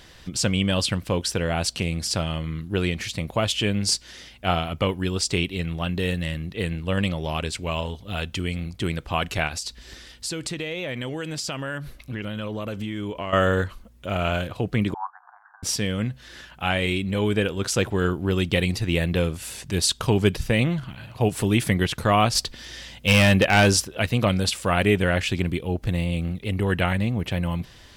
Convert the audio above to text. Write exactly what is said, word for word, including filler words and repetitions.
some emails from folks that are asking some really interesting questions uh, about real estate in London and, and learning a lot as well uh, doing doing the podcast. So today, I know we're in the summer. I know a lot of you are uh, hoping to go soon. I know that it looks like we're really getting to the end of this COVID thing, hopefully, fingers crossed. And as I think on this Friday, they're actually going to be opening indoor dining, which I know I'm